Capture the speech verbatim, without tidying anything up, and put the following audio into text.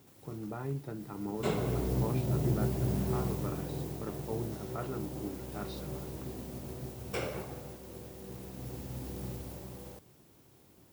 Quan va intentar moure el cos li va tremflar el braç, però fou incapaç d'emportar-se-la.